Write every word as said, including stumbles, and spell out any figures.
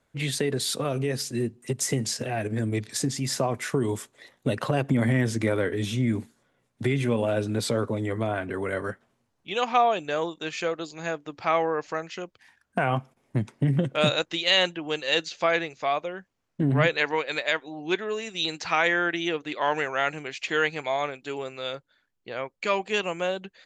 Would you say this? Uh, I guess it, it's sense out of him. If, since he saw truth, like clapping your hands together is you visualizing the circle in your mind or whatever. You know how I know this show doesn't have the power of friendship? Oh. Uh, at the end, when Ed's fighting Father, right? hmm Everyone and ev literally the entirety of the army around him is cheering him on and doing the, you know, go get him, Ed.